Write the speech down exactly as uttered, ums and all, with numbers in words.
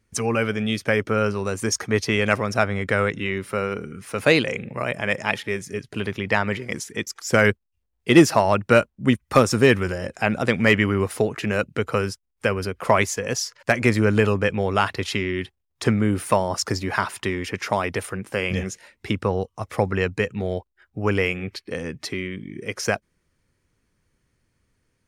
it's all over the newspapers, or there's this committee and everyone's having a go at you for, for failing, right? And it actually is, it's politically damaging. It's, it's, so it is hard, but we've persevered with it. And I think maybe we were fortunate because there was a crisis that gives you a little bit more latitude to move fast because you have to, to try different things. Yeah. People are probably a bit more willing to, uh, to accept